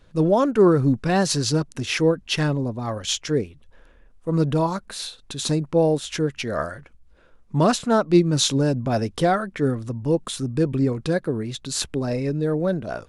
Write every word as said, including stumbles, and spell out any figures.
The wanderer who passes up the short channel of our street, from the docks to Saint Paul's churchyard, must not be misled by the character of the books the bibliothecaries display in their window.